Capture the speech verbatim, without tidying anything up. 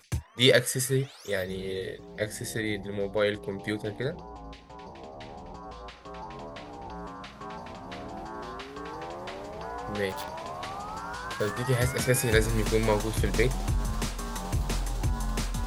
دي اكسسوري، يعني اكسسوري للموبايل كمبيوتر كده. ماشي. طب دي جهاز اساسي لازم يكون موجود في البيت.